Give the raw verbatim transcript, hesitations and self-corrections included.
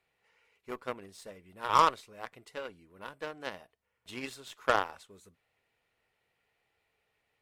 He'll come in and save you. Now, honestly, I can tell you, when I done that, Jesus Christ was the